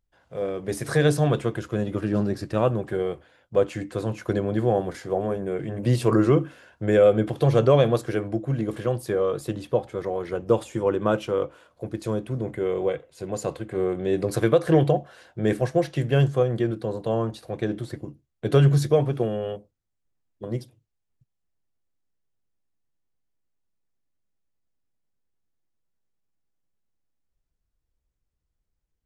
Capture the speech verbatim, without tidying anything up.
Euh, mais c'est très récent, moi, tu vois, que je connais League of Legends, et cetera. Donc, euh, bah, tu, de toute façon, tu connais mon niveau, hein. Moi, je suis vraiment une, une bille sur le jeu. Mais, euh, mais pourtant, j'adore. Et moi, ce que j'aime beaucoup de League of Legends, c'est euh, c'est l'e-sport. Tu vois, genre, j'adore suivre les matchs, euh, compétition et tout. Donc, euh, ouais, c'est moi, c'est un truc. euh, mais donc, ça fait pas très longtemps. Mais franchement, je kiffe bien une fois une game de temps en temps, une petite ranked et tout, c'est cool. Et toi, du coup, c'est quoi un peu ton, ton X?